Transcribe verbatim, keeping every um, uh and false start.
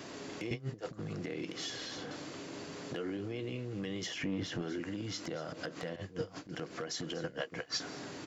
In the coming days, the remaining ministries will release their addenda to the President address.